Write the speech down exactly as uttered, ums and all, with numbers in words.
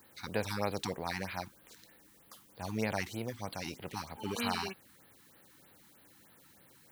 ครับเดี๋ยวทางเราจะจดไว้นะครับแล้วมีอะไรที่ไม่พอใจอีกหรือเปล่าครับคุณลูกค้า